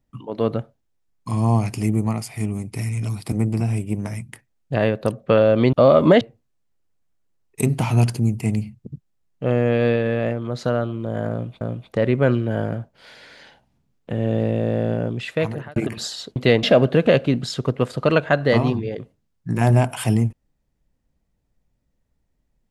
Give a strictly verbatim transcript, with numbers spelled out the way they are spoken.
الموضوع ده. اه هتلاقيه بيمارس حلو، انت يعني لو اهتميت بده هيجيب معاك. ايوه، طب آه، مين اه ماشي. انت حضرت مين تاني؟ آه مثلا آه تقريبا آه آه، مش فاكر حمادة حد، تريكة. بس تاني مش ابو تريكة اكيد، بس كنت بفتكر لك حد قديم اه يعني. لا لا خلينا